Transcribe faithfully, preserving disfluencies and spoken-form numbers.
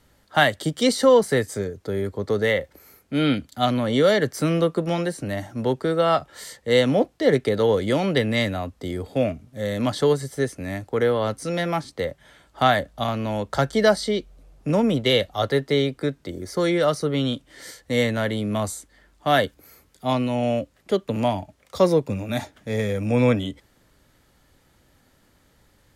はい、危機小説ということで、うん、あの、いわゆる積んどく本ですね。僕が、えー、持ってるけど読んでねえなっていう本、えー、まあ小説ですね。これを集めまして、はい、あの、書き出しのみで当てていくっていう、そういう遊びに、えー、なります。はい。あの、ちょっとまあ、家族のね、えー、ものに、